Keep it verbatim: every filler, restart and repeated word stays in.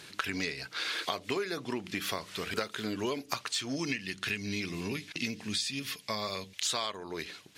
Crimeea. A doilea grup de factori, dacă ne luăm acțiunile Kremlinului, inclusiv a țarului